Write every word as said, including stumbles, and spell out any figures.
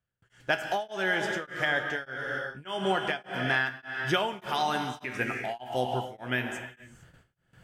That's all there is to her character. No more depth than that. Joan Collins gives an awful performance.